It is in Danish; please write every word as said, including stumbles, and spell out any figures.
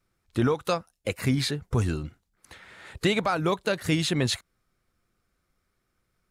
Det lugter af krise på heden. Det er ikke bare lugter af krise, men